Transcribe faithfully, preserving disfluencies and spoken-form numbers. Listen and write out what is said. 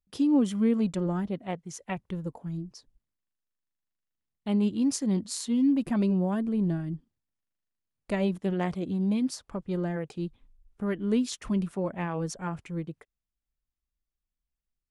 King was really delighted at this act of the Queen's, and the incident, soon becoming widely known, gave the latter immense popularity for at least twenty-four hours after it occurred.